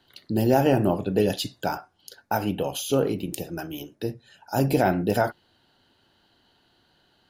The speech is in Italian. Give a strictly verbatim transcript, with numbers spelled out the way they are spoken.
Nell'area nord della città, a ridosso ed internamente, al grande racco